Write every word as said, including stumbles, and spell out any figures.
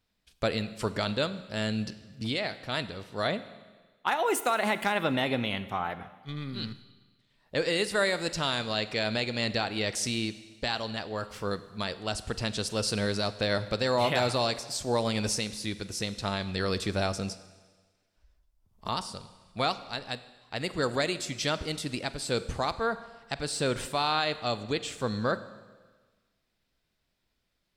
But in for Gundam, and yeah, kind of, right? I always thought it had kind of a Mega Man vibe. Mm. It, it is very of the time, like uh, Mega Man dot E X E, Battle Network for my less pretentious listeners out there. But they were all yeah. that was all like swirling in the same soup at the same time in the early two thousands. Awesome. Well, I, I I think we're ready to jump into the episode proper, episode five of Witch from Merc.